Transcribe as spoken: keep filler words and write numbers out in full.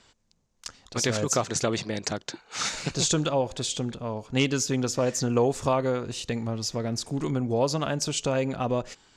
Und der Flughafen ist, glaube ich, mehr intakt. Das stimmt auch, das stimmt auch. Nee, deswegen, das war jetzt eine Low-Frage. Ich denke mal, das war ganz gut, um in Warzone einzusteigen. Aber